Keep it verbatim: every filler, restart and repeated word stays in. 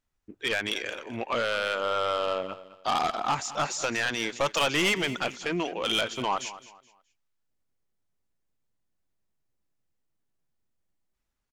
يعني م- آه، أحسن أحسن يعني فترة ليه من ألفين ل ألفين وعشرة.